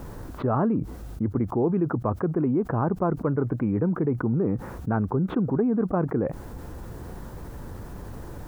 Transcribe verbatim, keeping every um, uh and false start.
Jolly, இப்படி கோவிலுக்கு பக்கத்திலேயே கார் பார்க் பண்றதுக்கு இடம் கிடைக்கும்னு நான் கொஞ்சம் கூட எதிர்பார்க்கல.